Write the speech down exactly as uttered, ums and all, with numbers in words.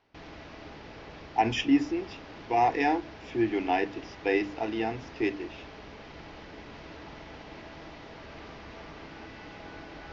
Anschließend war er für United Space Alliance tätig.